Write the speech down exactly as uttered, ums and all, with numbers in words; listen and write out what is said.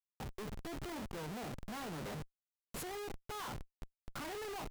ウッドトークをもうないので、そういった軽めの